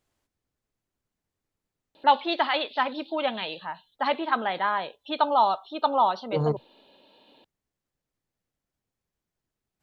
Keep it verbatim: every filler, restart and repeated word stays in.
เราพี่จะให้จะให้พี่พูดยังไงคะจะให้พี่ทำอะไรได้ พี่ต้องรอพี่ต้องรอใช่ไหม อือ ส ฮึ รุป